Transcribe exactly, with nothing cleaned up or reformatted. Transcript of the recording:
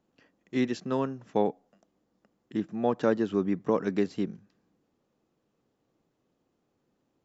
it is known for if more charges will be brought against him